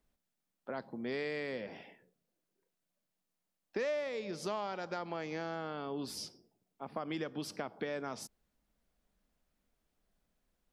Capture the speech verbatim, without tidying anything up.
para comer. Três horas da manhã, os, a família Buscapé nas